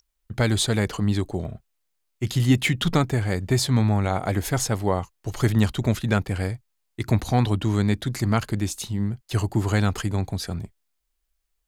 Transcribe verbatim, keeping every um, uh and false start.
pas le seul à être mis au courant, et qu'il y ait eu tout intérêt, dès ce moment-là, à le faire savoir pour prévenir tout conflit d'intérêts et comprendre d'où venaient toutes les marques d'estime qui recouvraient l'intrigant concerné.